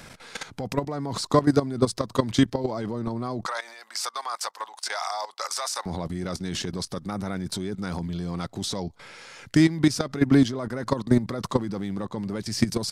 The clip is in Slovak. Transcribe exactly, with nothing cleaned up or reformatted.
Po problémoch s covidom, nedostatkom čipov aj vojnou na Ukrajine by sa domáca produkcia aut zasa mohla výraznejšie dostať nad hranicu jedného milióna kusov. Tým by sa priblížila k rekordným predcovidovým rokom dvetisícosem.